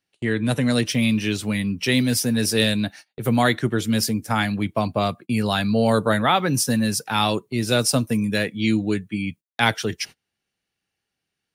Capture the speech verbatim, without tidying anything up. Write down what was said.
here. Nothing really changes when Jamison is in. If Amari Cooper's missing time, we bump up Eli Moore. Brian Robinson is out. Is that something that you would be actually